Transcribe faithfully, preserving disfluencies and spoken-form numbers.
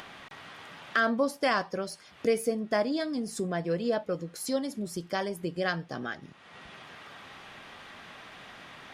Ambos teatros presentarían en su mayoría producciones musicales de gran tamaño.